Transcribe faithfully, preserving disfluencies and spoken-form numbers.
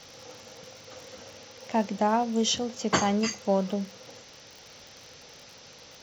когда вышел титаник воду